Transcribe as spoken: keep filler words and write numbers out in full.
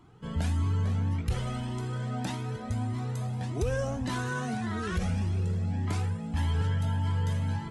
Well, now you will.